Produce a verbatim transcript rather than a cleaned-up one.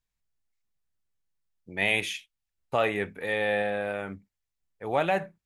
ماشي. طيب آه ولد